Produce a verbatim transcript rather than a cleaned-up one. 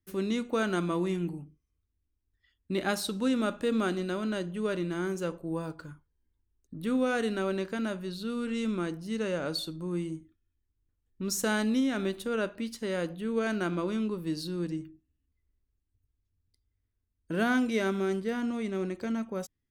funikwa na mawingu. Ni asubuhi mapema, ninaona jua linaanza kuwaka. Jua linaonekana vizuri majira ya asubuhi. Msanii amechora picha ya jua na mawingu vizuri. Rangi ya manjano inaonekana kwa